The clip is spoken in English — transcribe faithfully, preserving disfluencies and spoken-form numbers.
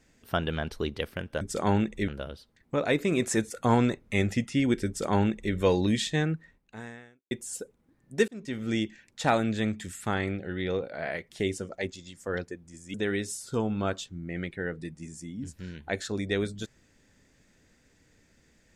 fundamentally different than its own ev- those? Well, I think it's its own entity with its own evolution, and it's definitively challenging to find a real uh, case of IgG four-related disease. There is so much mimicry of the disease. Mm-hmm. Actually, there was just